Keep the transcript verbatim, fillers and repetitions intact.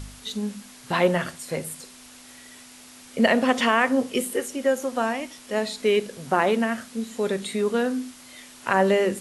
Weihnachtsfest. In ein paar Tagen ist es wieder soweit. Da steht Weihnachten vor der Türe. Alle